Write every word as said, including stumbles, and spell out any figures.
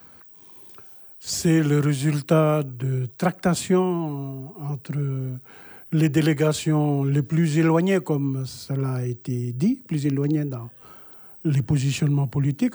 C'est le résultat de tractations entre les délégations les plus éloignées, comme cela a été dit, plus éloignées dans les positionnements politiques,